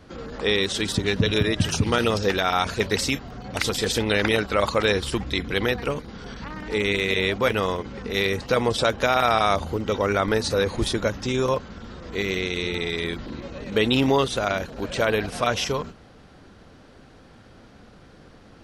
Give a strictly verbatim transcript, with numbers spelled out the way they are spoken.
Eh, soy secretario de Derechos Humanos de la G T S I P, Asociación Gremial de Trabajadores del Subte y Premetro. Eh, bueno, eh, estamos acá junto con la Mesa de Juicio y Castigo. Eh, venimos a escuchar el fallo